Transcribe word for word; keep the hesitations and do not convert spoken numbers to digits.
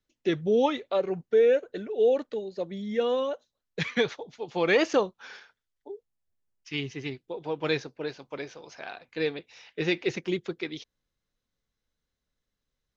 Te voy a romper el orto, ¿sabías? Por por eso. Sí, sí, sí, por, por- por eso, por eso, por eso. O sea, créeme, ese, ese clip fue que dije.